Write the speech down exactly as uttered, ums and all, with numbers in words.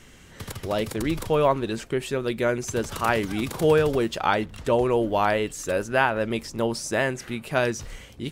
Like, the recoil on the description of the gun says high recoil, which I don't know why it says that. That makes no sense, because you